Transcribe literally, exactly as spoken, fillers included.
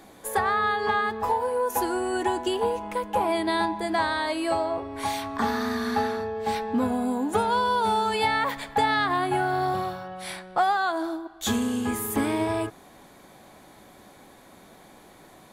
さら恋をするきっかけなんてないよ。ああもうやだよ、oh、奇跡